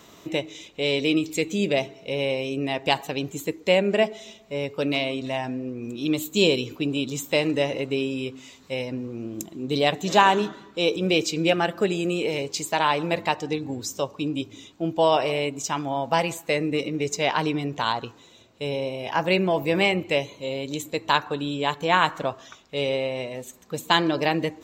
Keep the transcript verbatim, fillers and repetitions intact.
Eh, le iniziative eh, in piazza venti settembre eh, con eh, il, um, i mestieri, quindi gli stand eh, dei, ehm, degli artigiani, e invece in via Marcolini eh, ci sarà il mercato del gusto, quindi un po' eh, diciamo vari stand invece alimentari. Eh, avremo ovviamente eh, gli spettacoli a teatro, eh, quest'anno grande